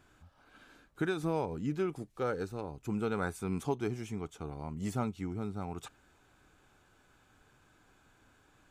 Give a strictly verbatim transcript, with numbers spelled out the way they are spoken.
그래서 이들 국가에서 좀 전에 말씀 서두에 해주신 것처럼 이상기후 현상으로